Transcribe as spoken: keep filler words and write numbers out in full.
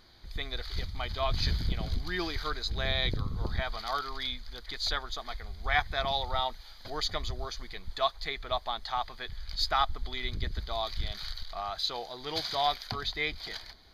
thing that if, if my dog should, you know, really hurt his leg or, or have an artery that gets severed, something, I can wrap that all around. Worst comes to worst, we can duct tape it up on top of it, stop the bleeding, get the dog in. Uh, so a little dog first aid kit.